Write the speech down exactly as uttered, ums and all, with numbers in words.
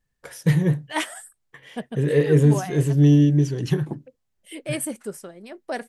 Ese, ese es, ese es Bueno, mi, mi sueño. ese es tu sueño.